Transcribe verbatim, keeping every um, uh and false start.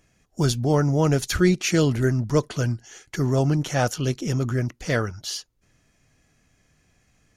was born one of three children, Brooklyn, to Roman Catholic immigrant parents.